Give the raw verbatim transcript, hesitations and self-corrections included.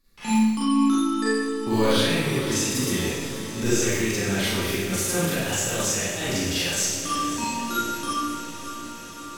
Уважаемые посетители, до закрытия нашего фитнес-центра остался один час.